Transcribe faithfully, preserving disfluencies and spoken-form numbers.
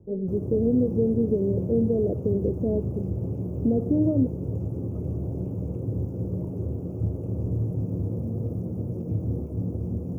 na vijisehemu vingi zenye umbo la pembe tatu. Machungwa